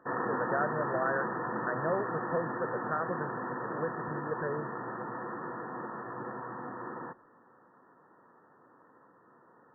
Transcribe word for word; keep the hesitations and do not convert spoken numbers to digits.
is a goddamn liar. I know it was posted at the top of his Wikipedia page.